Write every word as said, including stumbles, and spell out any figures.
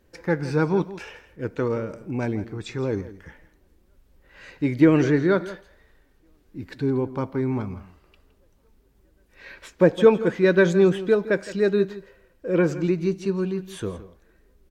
Как зовут этого маленького человека? И где он живет? И кто его папа и мама? В потемках я даже не успел как следует разглядеть его лицо.